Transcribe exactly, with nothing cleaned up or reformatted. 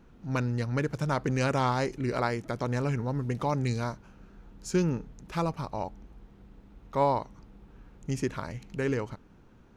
มันยังไม่ได้พัฒนาเป็นเนื้อร้ายหรืออะไรแต่ตอนนี้เราเห็นว่ามันเป็นก้อนเนื้อซึ่งถ้าเราผ่าออกก็มีสิทธิ์หายได้เร็วครับ